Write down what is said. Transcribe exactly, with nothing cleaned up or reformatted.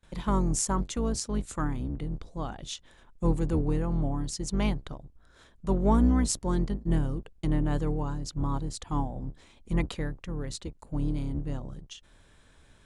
It hung sumptuously framed in plush over the Widow Morris's mantel, the one resplendent note in an otherwise modest home in a characteristic Queen Anne village.